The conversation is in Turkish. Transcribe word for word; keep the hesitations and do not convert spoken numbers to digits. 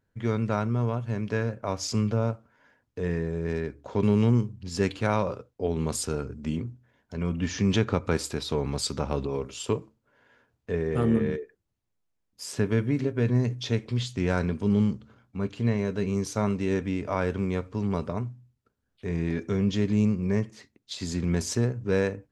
gönderme var hem de aslında eee, konunun zeka olması diyeyim. Hani o düşünce kapasitesi olması daha doğrusu. Anladım. Eee, sebebiyle beni çekmişti. Yani bunun makine ya da insan diye bir ayrım yapılmadan eee, önceliğin net çizilmesi ve